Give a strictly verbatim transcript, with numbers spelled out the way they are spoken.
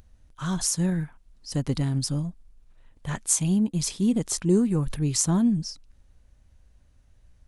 "Ah, sir," said the damsel, "that same is he that slew your three sons."